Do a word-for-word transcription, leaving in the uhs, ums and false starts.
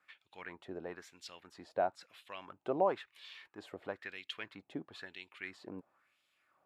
according to the latest insolvency stats from Deloitte. This reflected a twenty-two percent increase in